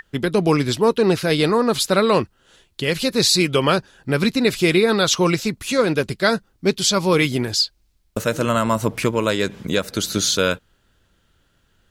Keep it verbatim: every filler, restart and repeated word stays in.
είπε τον πολιτισμό των ηθαγενών Αυστραλών και εύχεται σύντομα να βρει την ευκαιρία να ασχοληθεί πιο εντατικά με τους Αβορίγινες. Θα ήθελα να μάθω πιο πολλά για, για αυτούς τους